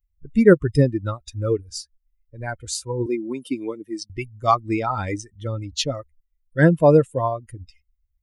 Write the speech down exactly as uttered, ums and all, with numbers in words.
But Peter pretended not to notice, and after slowly winking one of his big goggly eyes at Johnny Chuck, Grandfather Frog continued.